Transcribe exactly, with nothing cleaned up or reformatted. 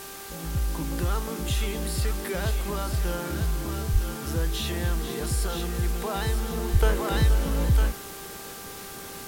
Куда мы мчимся, как вода? Зачем, я сам не пойму.